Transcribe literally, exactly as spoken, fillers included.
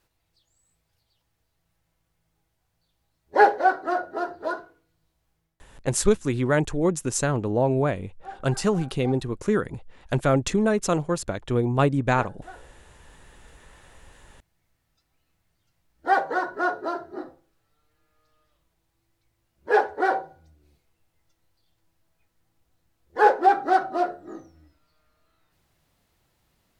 And swiftly he ran towards the sound a long way, until he came into a clearing, and found two knights on horseback doing mighty battle.